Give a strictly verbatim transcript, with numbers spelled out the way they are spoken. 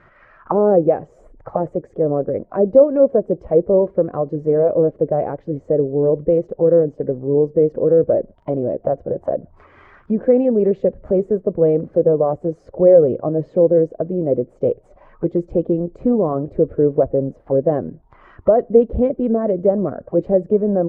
Ah, yes, classic scaremongering. I don't know if that's a typo from Al Jazeera or if the guy actually said world-based order instead of rules-based order, but anyway, that's what it said. Ukrainian leadership places the blame for their losses squarely on the shoulders of the United States, which is taking too long to approve weapons for them. But they can't be mad at Denmark, which has given them